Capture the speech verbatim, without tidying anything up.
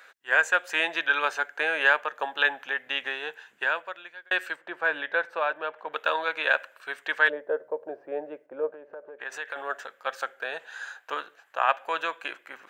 यहाँ से आप सीएनजी डलवा सकते हैं। यहाँ पर कंप्लेन प्लेट दी गई है, यहाँ पर लिखा गया है पचपन लीटर। तो आज मैं आपको बताऊंगा कि आप पचपन लीटर को अपने सीएनजी किलो के हिसाब से कैसे कन्वर्ट कर सकते हैं। तो तो आपको जो